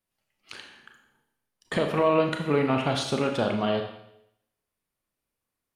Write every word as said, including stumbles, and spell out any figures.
Cyfrol yn cyflwyno rhestr o dermau